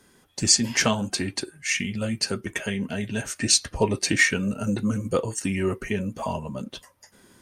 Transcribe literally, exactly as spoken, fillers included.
Disenchanted, she later became a leftist politician and member of the European Parliament.